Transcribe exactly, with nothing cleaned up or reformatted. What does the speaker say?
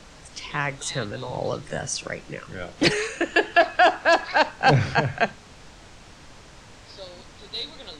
tagged him in all of this right now. Yeah. So today we're going to